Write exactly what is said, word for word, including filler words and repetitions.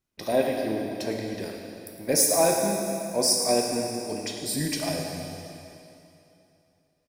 drei Regionen untergliedern: Westalpen, Ostalpen und Südalpen.